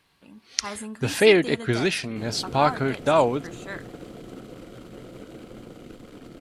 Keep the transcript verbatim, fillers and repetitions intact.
The failed acquisition has sparked doubt.